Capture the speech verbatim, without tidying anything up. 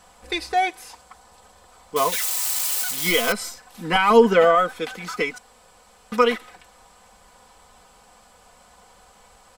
fifty states? Well, yes, now there are fifty states. Buddy.